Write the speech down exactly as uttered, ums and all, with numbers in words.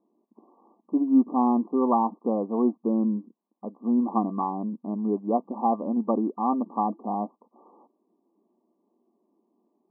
to the Yukon, to Alaska has always been a dream hunt of mine, and we have yet to have anybody on the podcast